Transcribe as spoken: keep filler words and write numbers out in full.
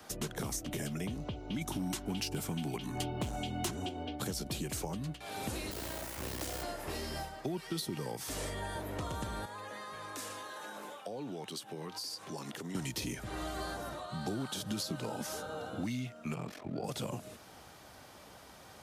mit Carsten Kämling, Miku und Stefan Boden. Präsentiert von Boot Düsseldorf. All Water Sports, One Community. Boot Düsseldorf. We love water.